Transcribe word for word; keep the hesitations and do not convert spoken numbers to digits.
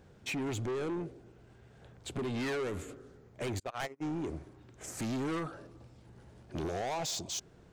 This year's been, it's been a year of anxiety and fear and loss and